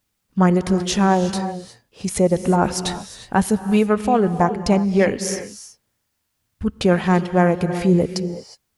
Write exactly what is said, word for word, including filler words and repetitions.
"My little child," he said at last, as if we were fallen back ten years. "Put your hand where I can feel it.